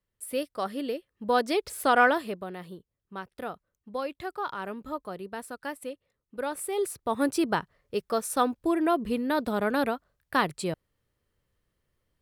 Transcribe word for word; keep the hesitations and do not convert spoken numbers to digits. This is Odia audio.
ସେ କହିଲେ, ବଜେଟ୍ ସରଳ ହେବ ନାହିଁ, ମାତ୍ର ବୈଠକ ଆରମ୍ଭ କରିବା ସକାଶେ ବ୍ରସେଲ୍ସ ପହଞ୍ଚିବା ଏକ ସମ୍ପୂର୍ଣ୍ଣ ଭିନ୍ନ ଧରଣର କାର୍ଯ୍ୟ ।